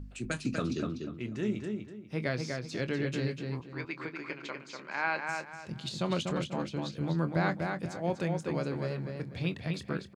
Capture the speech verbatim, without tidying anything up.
Betty comes in. Indeed. Indeed. Hey guys, hey guys, it's Editor J J. We're really quickly going to jump into some ads. Thank you so much to our sponsors. And when we're back, it's all things The Weather Vane with paint expert